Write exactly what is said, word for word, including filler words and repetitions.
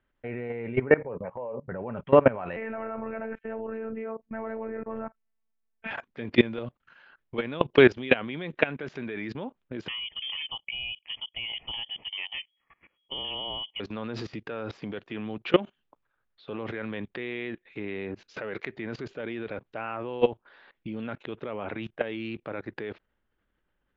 aire libre, pues mejor. Pero bueno, todo me vale. Eh, la verdad, Morgana, que estoy aburrido, tío. Me vale cualquier cosa. Te entiendo. Bueno, pues mira, a mí me encanta el senderismo. Es- pues no necesitas invertir mucho, solo realmente eh, saber que tienes que estar hidratado y una que otra barrita ahí para que te